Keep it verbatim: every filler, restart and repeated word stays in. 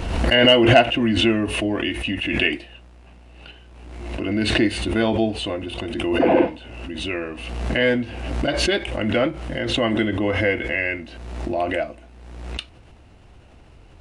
and I would have to reserve for a future date. But in this case it's available, so I'm just going to go ahead and reserve. And that's it, I'm done. And so I'm going to go ahead and log out.